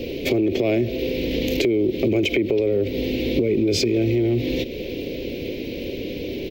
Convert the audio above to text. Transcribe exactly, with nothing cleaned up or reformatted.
fun to play to a bunch of people that are waiting to see you, you know.